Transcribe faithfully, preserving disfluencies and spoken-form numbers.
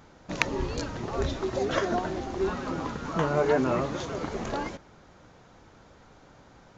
Ja, genau.